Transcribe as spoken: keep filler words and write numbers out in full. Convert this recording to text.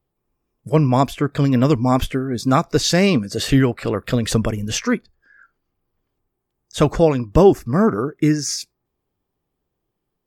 One mobster killing another mobster is not the same as a serial killer killing somebody in the street. So calling both murder is